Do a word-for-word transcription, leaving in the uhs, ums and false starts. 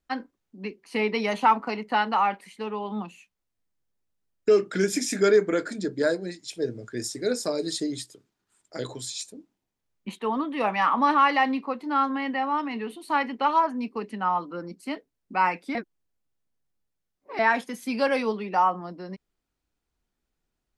Bir şeyde yaşam kalitende artışlar olmuş. Ya, klasik sigarayı bırakınca bir ay boyunca içmedim ben klasik sigara. Sadece şey içtim. Aykos içtim. İşte onu diyorum yani, ama hala nikotin almaya devam ediyorsun. Sadece daha az nikotin aldığın için belki, veya işte sigara yoluyla almadığın